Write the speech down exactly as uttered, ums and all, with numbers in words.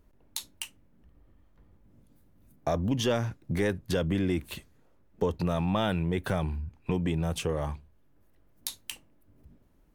Abuja get Jabi Lake, but na man make am, no be natural.